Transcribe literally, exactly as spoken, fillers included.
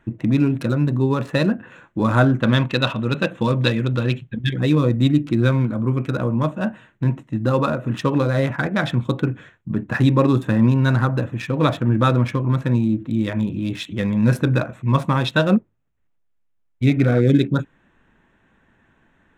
تكتبي له الكلام ده جوه رسالة، وهل تمام كده حضرتك، فهو يبدأ يرد عليكِ تمام أيوه، ويدّي لِك زي من الapproval كده أو الموافقة إن أنتم تبدأوا بقى في الشغل والّا أي حاجة، عشان خاطر بالتحديد برضه تفهميه إن أنا هابدأ في الشغل، عشان مش بعد ما الشغل مثلًا ي يعني يش يعني الناس تبدأ في المصنع يشتغل يجري يقول لِك مثلًا